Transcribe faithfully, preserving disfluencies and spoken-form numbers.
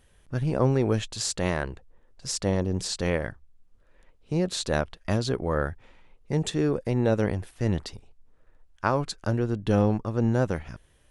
But he only wished to stand, to stand and stare. He had stepped, as it were, into another infinity, out under the dome of another heaven.